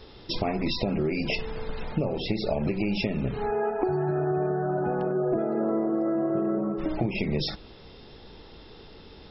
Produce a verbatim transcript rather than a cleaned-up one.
Smiley's underage knows his obligation. Pushing his